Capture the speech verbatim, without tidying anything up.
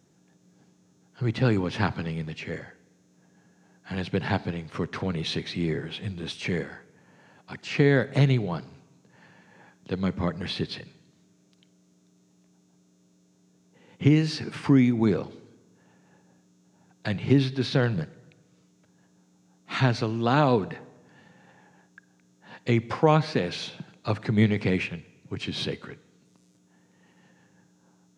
Let me tell you what's happening in the chair. And it's been happening for twenty-six years in this chair. A chair, anyone that my partner sits in. His free will and his discernment has allowed a process of communication which is sacred.